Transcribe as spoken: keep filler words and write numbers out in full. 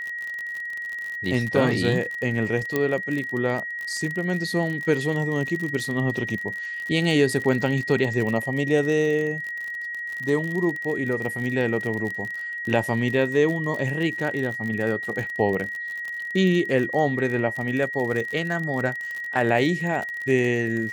Listo, y Entonces, en el resto de la película, simplemente son personas de un equipo y personas de otro equipo. Y en ellos se cuentan historias de una familia de, de un grupo y la otra familia del otro grupo. La familia de uno es rica y la familia de otro es pobre. Y el hombre de la familia pobre enamora a la hija del